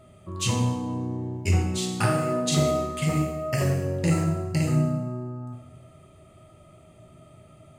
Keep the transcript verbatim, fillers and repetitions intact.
G H I J K L M N